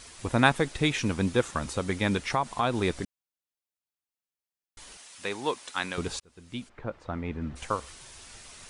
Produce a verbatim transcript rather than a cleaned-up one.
With an affectation of indifference, I began to chop idly at the They looked, I noticed, at the deep cuts I made in the turf.